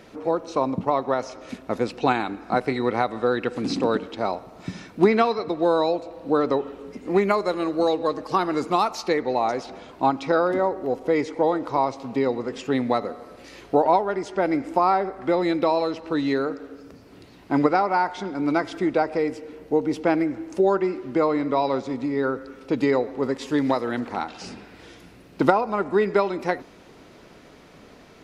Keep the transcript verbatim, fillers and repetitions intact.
Reports on the progress of his plan, I think he would have a very different story to tell. We know that the world where the we know that in a world where the climate is not stabilized, Ontario will face growing costs to deal with extreme weather. We're already spending five billion dollars per year, and without action in the next few decades, we'll be spending forty billion dollars a year to deal with extreme weather impacts. Development of green building technology